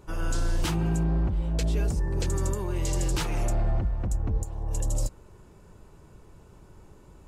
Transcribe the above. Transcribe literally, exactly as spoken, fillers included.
Just go